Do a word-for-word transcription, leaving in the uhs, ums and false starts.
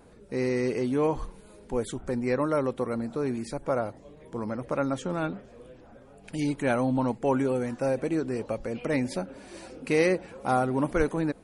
Eh, ellos pues suspendieron la, el otorgamiento de divisas para, por lo menos para el Nacional, y crearon un monopolio de venta de, period- de papel prensa que a algunos periódicos independientes